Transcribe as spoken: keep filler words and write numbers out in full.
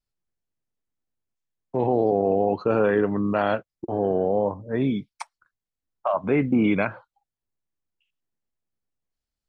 โอ้โหเคยแต่มันนะโอ้โหเฮ้ยตอบได้ดีนะ